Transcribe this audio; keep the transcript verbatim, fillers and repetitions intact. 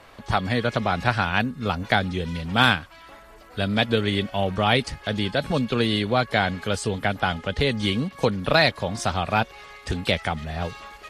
ทำให้รัฐบาลทหารหลังการเยือนเมียนมาและแมดเดลีน ออลไบรท์อดีตรัฐมนตรีว่าการกระทรวงการต่างประเทศหญิงคนแรกของสหรัฐถึงแก่กรรมแล้ว